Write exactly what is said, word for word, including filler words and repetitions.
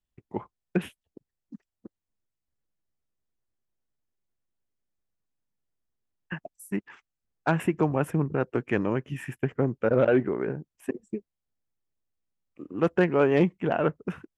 Sí, así como hace un rato que no me quisiste contar algo, ¿verdad? Sí, sí, lo tengo bien claro.